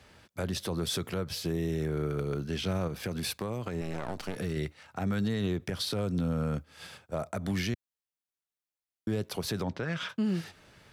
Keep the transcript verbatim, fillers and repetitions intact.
Bah, l'histoire de ce club, c'est euh, déjà faire du sport et, entrer, et amener les personnes euh, à, à bouger, être sédentaires. Mmh.